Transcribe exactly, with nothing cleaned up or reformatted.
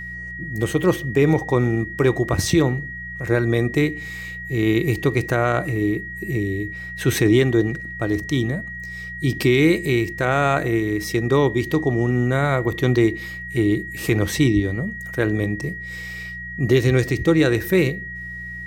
Nosotros vemos con preocupación realmente eh, esto que está eh, eh, sucediendo en Palestina y que eh, está eh, siendo visto como una cuestión de eh, genocidio, ¿no? Realmente. Desde nuestra historia de fe,